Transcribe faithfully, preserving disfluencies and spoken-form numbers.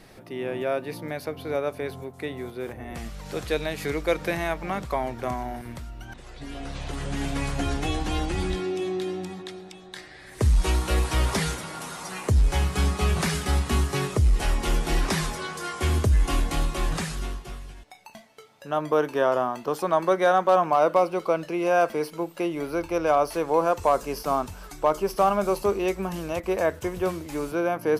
है या जिसमें सबसे ज़्यादा फेसबुक के यूज़र हैं। तो चलें शुरू करते हैं अपना काउंटडाउन। नंबर ग्यारह दोस्तों, नंबर ग्यारह पर हमारे पास जो कंट्री है फेसबुक के यूज़र के लिहाज से वो है पाकिस्तान। पाकिस्तान में दोस्तों एक महीने के एक्टिव जो यूज़र हैं फेस